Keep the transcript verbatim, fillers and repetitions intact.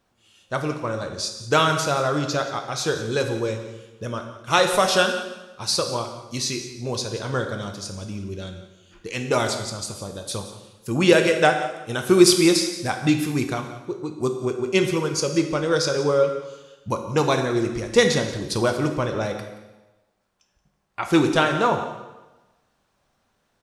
You have to look upon it like this. Dancehall I reach a, a, a certain level where them are high fashion are something what you see most of the American artists them deal with and the endorsements and stuff like that. So for we I get that in a few space, that big for we come, we, we, we, we influence a big on the rest of the world, but nobody don't really pay attention to it. So we have to look upon it like I feel with time now.